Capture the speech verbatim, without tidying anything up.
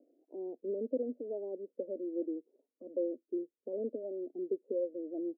Mentoring se zavádí z toho důvodu, aby ti talentovaní, ambiciózní